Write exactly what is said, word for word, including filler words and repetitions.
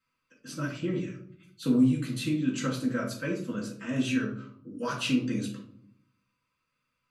It's not here yet. So will you continue to trust in God's faithfulness as you're watching things